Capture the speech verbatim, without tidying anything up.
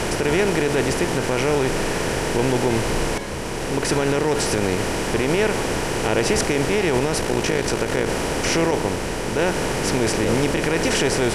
Австро-Венгрия, да, действительно, пожалуй, во многом максимально родственный пример, а Российская империя у нас получается такая в широком, да, смысле, не прекратившая свое